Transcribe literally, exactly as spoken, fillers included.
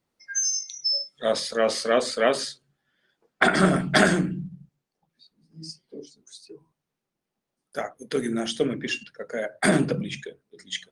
Раз, раз, раз, раз. Так, в итоге на что мы пишем? Какая табличка? Табличка.